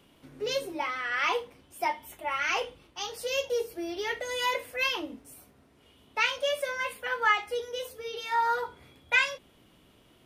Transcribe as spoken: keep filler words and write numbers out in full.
Please like, subscribe and share this video to your friends. Thank you so much for watching this video.